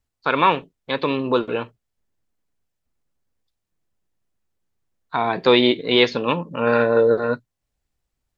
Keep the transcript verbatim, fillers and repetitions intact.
फरमाऊं या तुम बोल रहे हो? हाँ तो ये ये सुनो।